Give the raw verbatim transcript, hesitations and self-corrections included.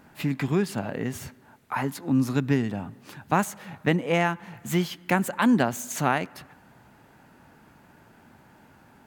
viel größer ist als unsere Bilder? Was, wenn er sich ganz anders zeigt